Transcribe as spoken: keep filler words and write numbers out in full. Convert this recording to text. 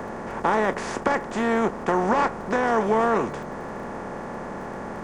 I expect you to rock their world.